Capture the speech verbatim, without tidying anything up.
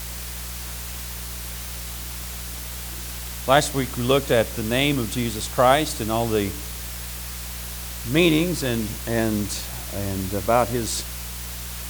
Last week we looked at the name of Jesus Christ and all the meanings and and and about his